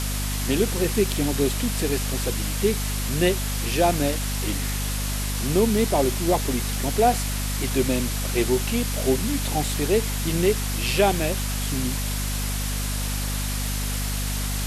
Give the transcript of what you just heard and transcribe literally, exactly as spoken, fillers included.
Mais le préfet qui endosse toutes ces responsabilités n'est jamais élu. Nommé par le pouvoir politique en place, et de même révoqué, promu, transféré, il n'est jamais soumis.